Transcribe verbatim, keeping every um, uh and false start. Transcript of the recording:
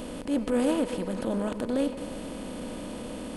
Be brave, he went on rapidly.